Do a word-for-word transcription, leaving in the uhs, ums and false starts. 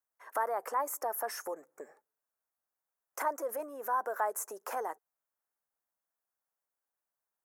war der Kleister verschwunden. Tante Winnie war bereits die Keller